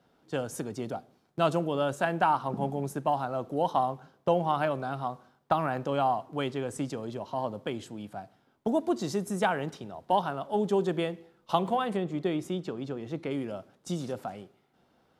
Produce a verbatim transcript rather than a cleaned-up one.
这四个阶段。那中国的三大航空公司，包含了国航、东航还有南航，当然都要为这个 C 九一九好好的背书一番。不过不只是自家人挺哦，包含了欧洲这边航空安全局对于 C 九一九也是给予了积极的反应。